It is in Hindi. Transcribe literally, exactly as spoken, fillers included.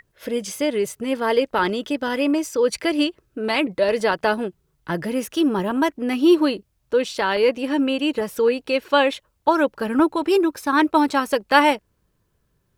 फ्रिज से रिसने वाले पानी के बारे में सोचकर ही मैं डर जाता हूँ। अगर इसकी मरम्मत नहीं हुई तो शायद यह मेरी रसोई के फर्श और उपकरणों को भी नुकसान पहुँचा सकता है।